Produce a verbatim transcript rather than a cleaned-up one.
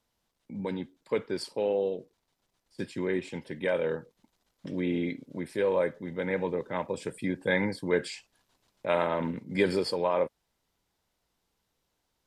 when you put this whole situation together, we we feel like we've been able to accomplish a few things, which um, gives us a lot of